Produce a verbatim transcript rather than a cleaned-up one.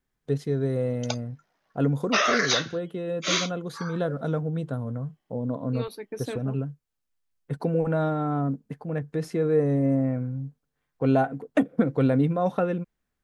especie de... A lo mejor ustedes igual puede que tengan algo similar a las humitas, ¿o no? ¿O no, o no No sé qué te es suenan eso. las? Es como una, es como una especie de... Con la, con la misma hoja del